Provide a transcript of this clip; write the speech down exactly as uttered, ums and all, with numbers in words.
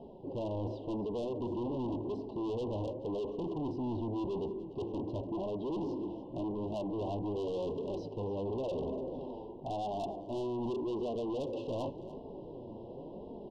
because from the very beginning it was clear that the low frequencies you needed different technologies, and we had the idea of S K A low. Uh, and it was at a workshop